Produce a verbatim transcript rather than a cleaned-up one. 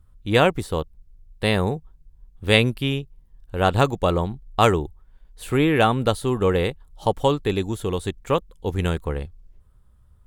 ইয়াৰ পিছত তেওঁ ভেঙ্কি, ৰাধা গোপালম আৰু শ্ৰী ৰামদাসুৰ দৰে সফল তেলেগু চলচ্চিত্ৰত অভিনয় কৰে।